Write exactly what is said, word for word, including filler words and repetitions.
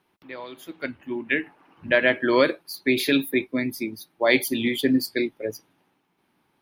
They also concluded that at lower spatial frequencies, White's illusion is still present.